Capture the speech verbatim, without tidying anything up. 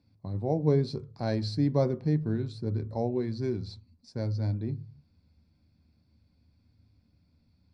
I've always, I see by the papers that it always is, says Andy.